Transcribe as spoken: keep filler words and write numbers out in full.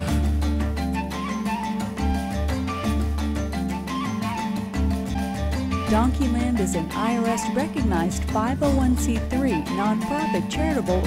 Donkeyland is an I R S-recognized five oh one c three nonprofit charitable